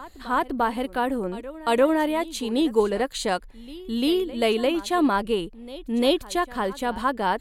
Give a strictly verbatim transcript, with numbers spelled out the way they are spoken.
हात बाहेर काढून अडवणाऱ्या चिनी गोलरक्षक ली लैलैच्या मागे नेटच्या खालच्या भागात